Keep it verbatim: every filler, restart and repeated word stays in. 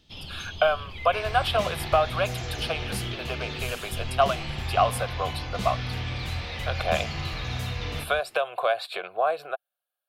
Um, but in a nutshell, it's about reacting to changes in a database and telling the outside world about it. Okay. First dumb question. Why isn't that